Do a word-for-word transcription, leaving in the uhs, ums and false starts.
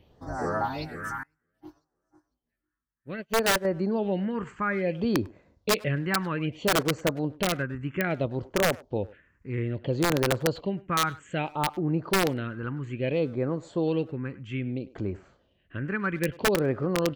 Right. Buonasera di nuovo Morfire D e andiamo a iniziare questa puntata dedicata purtroppo eh, in occasione della sua scomparsa a un'icona della musica reggae non solo come Jimmy Cliff. Andremo a ripercorrere cronologicamente